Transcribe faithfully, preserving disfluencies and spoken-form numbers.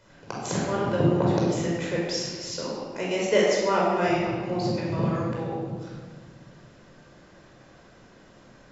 It's one of the most recent trips, so I guess that's one of my most memorable.